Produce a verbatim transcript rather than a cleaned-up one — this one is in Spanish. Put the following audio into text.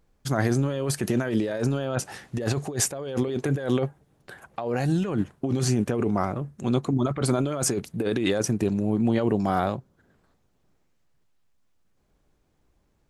personajes nuevos que tienen habilidades nuevas, ya eso cuesta verlo y entenderlo. Ahora en LOL uno se siente abrumado, uno como una persona nueva se debería sentir muy, muy abrumado.